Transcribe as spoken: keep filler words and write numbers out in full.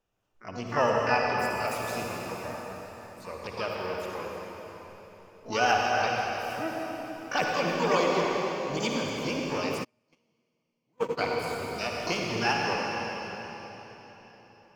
Um, he called active the master sequence program. So take that for what it's worth. Yeah, I, I have no idea. Even King Price, practice that came from that program.